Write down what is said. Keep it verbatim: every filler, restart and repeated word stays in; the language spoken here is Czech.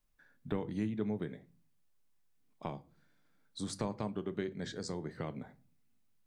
do její domoviny a zůstal tam do doby, než Ezau vychladne.